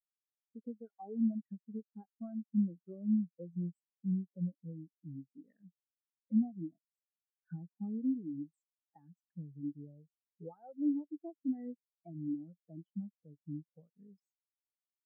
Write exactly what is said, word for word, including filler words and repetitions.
because they're all in one trusted platform and you're growing your business infinitely easier. Imagine this: high quality leads, fast closing deals, wildly happy customers, and more benchmark breaking quarters.